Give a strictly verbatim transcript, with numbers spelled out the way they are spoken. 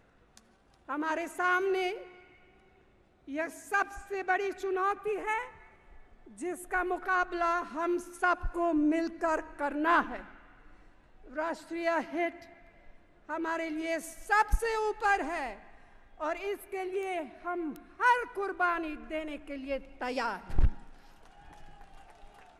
हमारे सामने यह सबसे बड़ी चुनौती है जिसका मुकाबला हम सबको मिलकर करना है। राष्ट्रीय हित हमारे लिए सबसे ऊपर है और इसके लिए हम हर कुर्बानी देने के लिए तैयार हैं।